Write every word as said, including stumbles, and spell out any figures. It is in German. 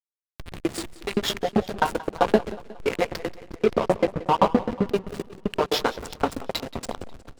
Deswegen sprechen fast alle die Elektrizität aus dem Norden und dem Süden Deutschlands transportiert wird.